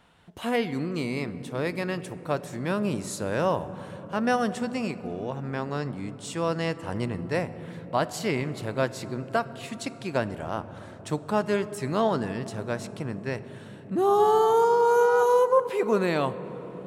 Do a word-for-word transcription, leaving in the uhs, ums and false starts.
팔육 님, 저에게는 조카 두 명이 있어요. 한 명은 초딩이고 한 명은 유치원에 다니는데 마침 제가 지금 딱 휴직 기간이라 조카들 등하원을 제가 시키는데 너무 피곤해요.